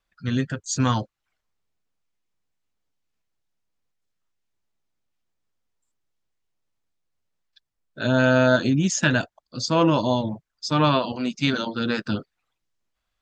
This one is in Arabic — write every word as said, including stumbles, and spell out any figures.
من اللي انت بتسمعه. آه إليسا لا. أصالة اه أصالة أغنيتين أو ثلاثة.